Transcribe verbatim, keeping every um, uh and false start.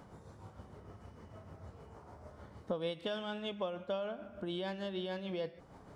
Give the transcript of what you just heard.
તો વેચાણ માલની પડતર પ્રિયા અને રિયાની